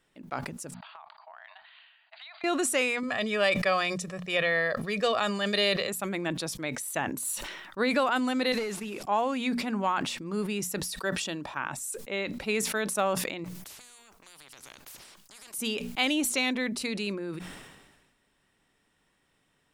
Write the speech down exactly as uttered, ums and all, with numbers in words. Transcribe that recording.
in buckets of popcorn. If you feel the same and you like going to the theater, Regal Unlimited is something that just makes sense. Regal Unlimited is the all-you-can-watch movie subscription pass. It pays for itself in two movie visits. You can see any standard two D movie